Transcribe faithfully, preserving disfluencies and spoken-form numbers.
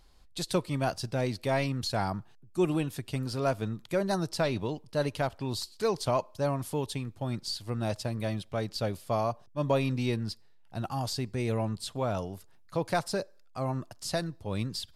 Just talking about today's game, Sam, good win for Kings eleven. Going down the table, Delhi Capitals still top. They're on fourteen points from their ten games played so far. Mumbai Indians and R C B are on twelve. Kolkata are on ten points.